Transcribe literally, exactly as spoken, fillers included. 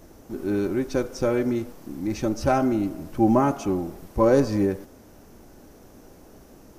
Richard całymi miesiącami tłumaczył poezję